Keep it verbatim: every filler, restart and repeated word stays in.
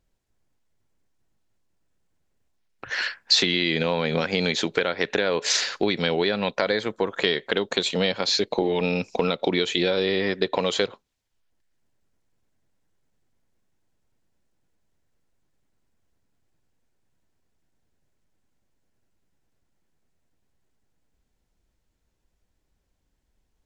Sí, no, me imagino, y súper ajetreado. Uy, me voy a anotar eso porque creo que sí me dejaste con, con la curiosidad de, de conocer.